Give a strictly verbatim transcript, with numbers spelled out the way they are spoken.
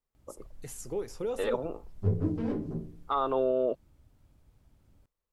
え、すごい。それはすえ、ごい。ほんあのー